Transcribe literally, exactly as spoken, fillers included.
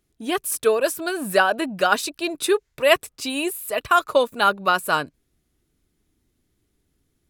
یتھ سٹورس منٛز زیادٕ گاشہٕ كِنۍ چھ پرٛیتھ چیز سیٹھاہ خوفناک باسان۔